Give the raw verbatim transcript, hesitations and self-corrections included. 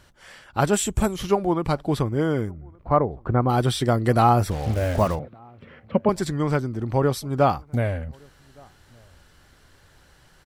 아저씨판 수정본을 받고서는 과로 그나마 아저씨가 한 게 나아서 네. 과로 첫 번째 증명사진들은 버렸습니다. 네.